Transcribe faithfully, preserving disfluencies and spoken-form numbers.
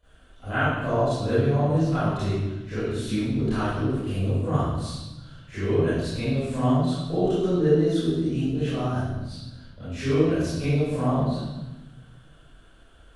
An outcast living on his bounty should assume the title of King of France, should, as King of France, quarter the lilies with the English lions, and should, as King of France,